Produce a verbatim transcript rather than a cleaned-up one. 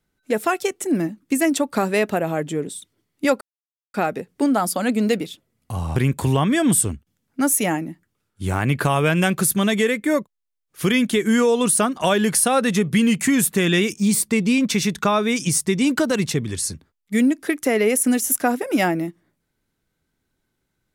Ya fark ettin mi? Biz en çok kahveye para harcıyoruz. Yok abi, bundan sonra günde bir. Aa, Frink kullanmıyor musun? Nasıl yani? Yani kahvenden kısmına gerek yok. Frink'e üye olursan aylık sadece bin iki yüz T L'ye istediğin çeşit kahveyi istediğin kadar içebilirsin. Günlük kırk T L'ye sınırsız kahve mi yani?